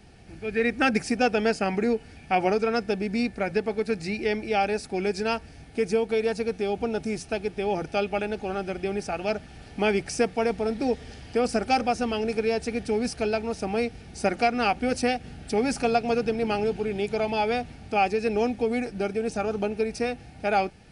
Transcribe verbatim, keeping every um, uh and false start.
તો જે રીતના દીક્ષિતા તમે સાંભળ્યું આ વડોદરાના તબીબી પ્રાધ્યાપકો છે જીએમઈઆરએસ કોલેજના કે જેઓ કહી રહ્યા છે કે તેઓ પણ નથી ઈચ્છતા કે તેઓ હડતાલ પાડે અને કોરોના દર્દીઓની સારવારમાં વિક્ષેપ પડે, પરંતુ તેઓ સરકાર પાસે માંગણી કરી રહ્યા છે કે ચોવીસ કલાકનો સમય સરકારને આપ્યો છે. ચોવીસ કલાકમાં જો તેમની માંગણીઓ પૂરી નહીં કરવામાં આવે તો આજે જે નોન કોવિડ દર્દીઓની સારવાર બંધ કરી છે ત્યારે